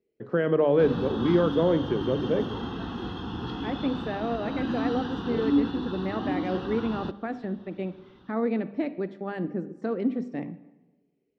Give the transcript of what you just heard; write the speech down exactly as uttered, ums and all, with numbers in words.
to cram it all in, but we are going to, don't you think? I think so. Like I said, I love this new addition to the mailbag. I was reading all the questions thinking, how are we going to pick which one? Because it's so interesting.